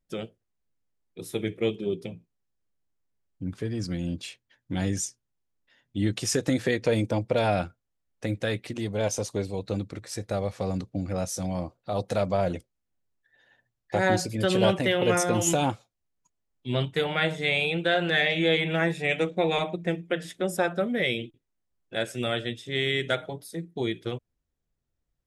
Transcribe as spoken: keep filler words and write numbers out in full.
o subproduto. Infelizmente. Mas e o que você tem feito aí então para tentar equilibrar essas coisas, voltando para o que você estava falando com relação ao, ao trabalho? Tá Cara, conseguindo tentando tirar manter tempo para uma, um- descansar? manter uma agenda, né? E aí na agenda eu coloco o tempo para descansar também, né? Senão a gente dá curto-circuito.